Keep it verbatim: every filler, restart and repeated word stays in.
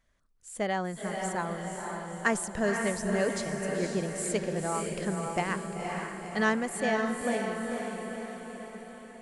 said Ellen half sourly. "I suppose there's no chance of your getting sick of it all and coming back. And I must say I don't blame you.